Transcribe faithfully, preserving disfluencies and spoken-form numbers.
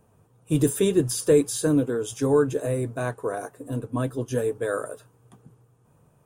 He defeated state senators George A. Bachrach and Michael J. Barrett.